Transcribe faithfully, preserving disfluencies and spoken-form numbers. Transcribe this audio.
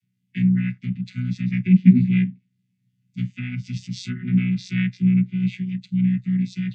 and racked up a ton of sacks. I think he was like the fastest a certain amount of sacks, and then it finished for like twenty or thirty sacks.